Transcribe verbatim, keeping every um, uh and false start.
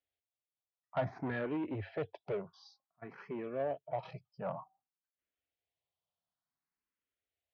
Aeth Mary i ffit biws a'i churo a chicio.